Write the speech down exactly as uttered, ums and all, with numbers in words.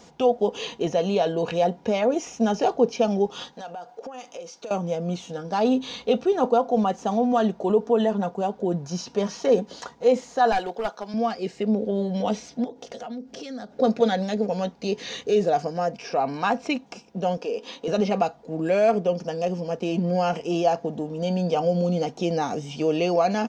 toko ezali ya L'Oréal Paris na zo ko tiango na ba coin externe ya misu na ngai et puis na ko ya ko matsango moi likolo polaire na ko ya ko disperser et ça la lokola comme moi effet mo moi kika muke na coin pona ngaki vraiment te ezala vraiment dramatique donc eza déjà ba couleur donc na ngaki vraiment te noir et ya ko dominer mingi yango moni na ke na violet wana